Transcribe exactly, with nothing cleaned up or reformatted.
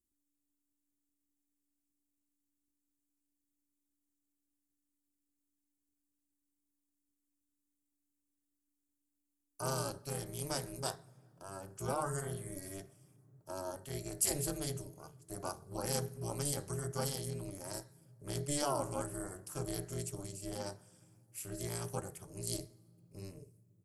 啊，对，明白明白，呃，主要是以呃这个健身为主嘛，对吧？我也我们也不是专业运动员，没必要说是特别追求一些时间或者成绩，嗯。